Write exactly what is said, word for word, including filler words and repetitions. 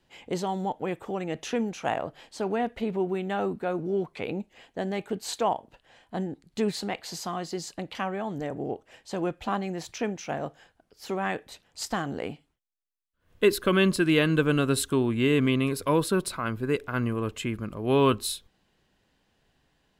is on what we're calling a trim trail. So where people we know go walking, then they could stop and do some exercises and carry on their walk. So we're planning this trim trail throughout Stanley. It's coming to the end of another school year, meaning it's also time for the Annual Achievement Awards.